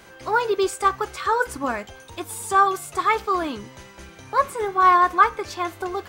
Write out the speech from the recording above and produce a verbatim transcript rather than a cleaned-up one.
only to be stuck with Toadsworth. It's so stifling. Once in a while, I'd like the chance to look